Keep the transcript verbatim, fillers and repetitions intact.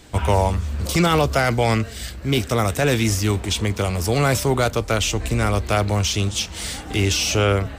A kínálatában, még talán a televíziók és még talán az online szolgáltatások kínálatában sincs, és